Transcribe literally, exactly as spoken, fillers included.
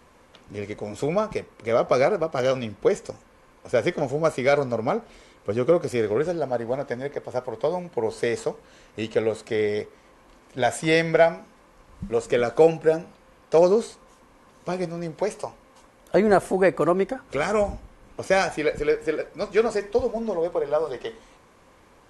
Y el que consuma, que, que va a pagar, va a pagar un impuesto. O sea, así como fuma cigarro normal, pues yo creo que si legalizas la marihuana tendría que pasar por todo un proceso y que los que la siembran, los que la compran, todos paguen un impuesto. ¿Hay una fuga económica? Claro. O sea, si la, si la, si la, no, yo no sé, todo el mundo lo ve por el lado de que